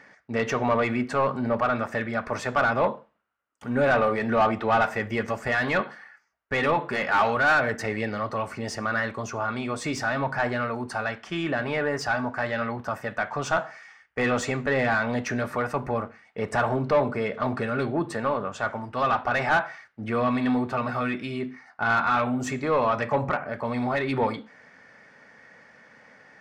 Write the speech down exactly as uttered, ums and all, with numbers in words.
De hecho, como habéis visto, no paran de hacer vías por separado. No era lo, lo habitual hace diez doce años, pero que ahora estáis viendo, ¿no? Todos los fines de semana él con sus amigos. Sí, sabemos que a ella no le gusta la esquí, la nieve, sabemos que a ella no le gustan ciertas cosas, pero siempre han hecho un esfuerzo por estar juntos, aunque, aunque no les guste, ¿no? O sea, como todas las parejas, yo a mí no me gusta a lo mejor ir a, a algún sitio de compra con mi mujer y voy.